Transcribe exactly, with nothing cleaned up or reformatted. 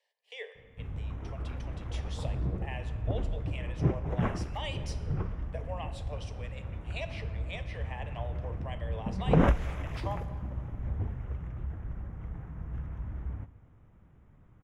Here, in the twenty twenty-two cycle, as multiple candidates won last night that were not supposed to win in New Hampshire. New Hampshire had an all-important primary last night, and Trump